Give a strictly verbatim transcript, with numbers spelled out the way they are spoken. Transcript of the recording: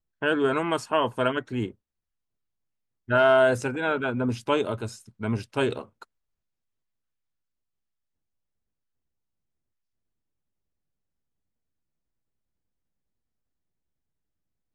حلو، يعني هم اصحاب فرماك ليه؟ ده سردينة، ده, ده مش طايقك يا اسطى، ده مش طايقك.